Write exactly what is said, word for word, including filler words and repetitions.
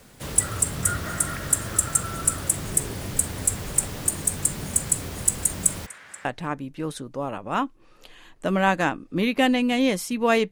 ထားပြီးပြောဆိုသွားတာပါသမ္မတကအမေရိကန်နိုင်ငံရဲ့စီးပွားရေး